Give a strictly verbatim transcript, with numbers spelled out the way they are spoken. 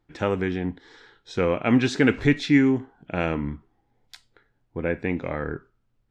television. So I'm just going to pitch you um, what I think are